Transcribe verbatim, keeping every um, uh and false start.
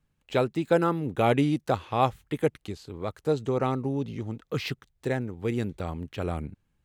'چلتی کا نام گاڑی' تہٕ 'ہاف ٹکٹ' کِس وقتس دوران روٗد یِہُنٛد عشق ترٛٮ۪ن ؤرۍ یَن تام چلان۔